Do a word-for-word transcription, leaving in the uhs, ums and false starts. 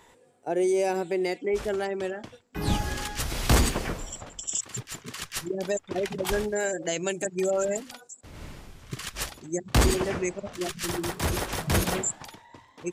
अरे ये यहाँ पे नेट नहीं चल रहा है मेरा, यहाँ पे फाइव थाउजेंड डायमंड का गिवा हुआ है। यहाँ पे देखो एक